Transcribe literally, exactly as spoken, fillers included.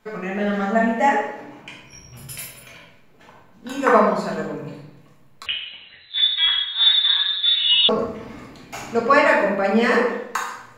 Poner nada más la mitad y lo vamos a revolver. Lo pueden acompañar